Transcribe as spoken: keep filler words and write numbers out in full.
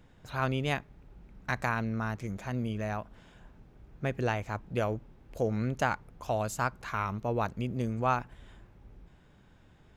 คราวนี้เนี่ยอาการมาถึงขั้นนี้แล้วไม่เป็นไรครับเดี๋ยวผมจะขอซักถามประวัตินิดนึงว่า